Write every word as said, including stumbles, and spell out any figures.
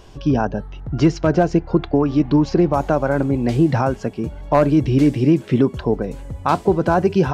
की आदत थी, जिस वजह से खुद को ये दूसरे वातावरण में नहीं ढाल सके और ये धीरे धीरे विलुप्त हो गए। आपको बता दें कि